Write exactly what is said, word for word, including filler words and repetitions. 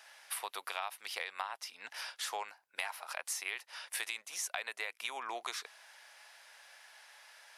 Fotograf Michael Martin schon mehrfach erzählt, für den dies eine der geologisch